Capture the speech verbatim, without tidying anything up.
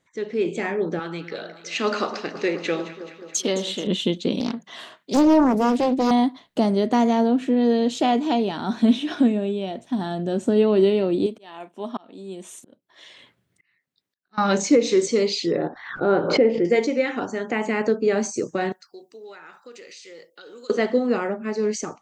就可以加入到那个烧烤团队中。确实是这样，因为我在这边感觉大家都是晒太阳，很少有野餐的，所以我就有一点儿不好意思。啊，确实确实，呃，确实，在这边好像大家都比较喜欢徒步啊，或者是呃，如果在公园儿的话，就是小